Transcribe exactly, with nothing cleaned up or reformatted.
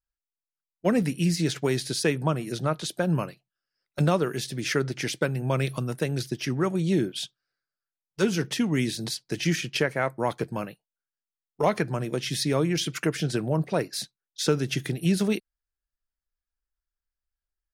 One of the easiest ways to save money is not to spend money. Another is to be sure that you're spending money on the things that you really use. Those are two reasons that you should check out Rocket Money. Rocket Money lets you see all your subscriptions in one place so that you can easily